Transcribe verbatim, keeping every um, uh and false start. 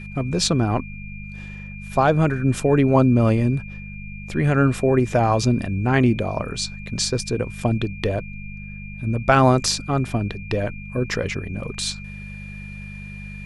of this amount, five hundred forty-one million, three hundred forty thousand ninety dollars consisted of funded debt, and the balance unfunded debt or treasury notes.